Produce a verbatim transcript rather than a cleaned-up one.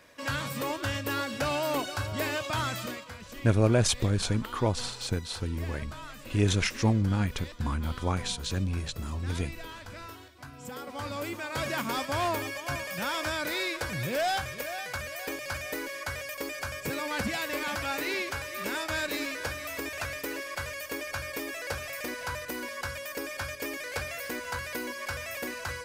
Nevertheless, by Saint Cross, said Sir Uwaine, he is a strong knight at mine advice as any is now living.